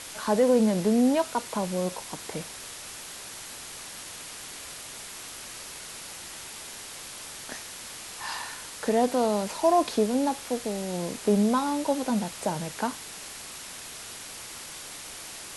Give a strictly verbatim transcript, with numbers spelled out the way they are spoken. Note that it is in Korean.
가지고 있는 능력 같아 보일 것 같아. 그래도 서로 기분 나쁘고 민망한 거보단 낫지 않을까?